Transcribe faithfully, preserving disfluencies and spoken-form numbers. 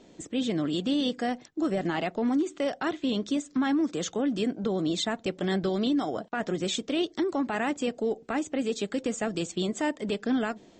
sprijinul ideii că guvernarea comunistă ar fi închis mai multe școli din două mii șapte până în două mii nouă, patruzeci și trei în comparație cu paisprezece câte s-au desființat de când la